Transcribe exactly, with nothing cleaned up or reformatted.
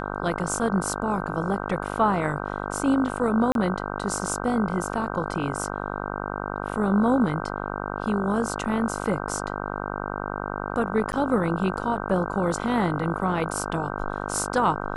like a sudden spark of electric fire, seemed for a moment to suspend his faculties. For a moment, he was transfixed. But recovering, he caught Belcour's hand and cried, "Stop! Stop!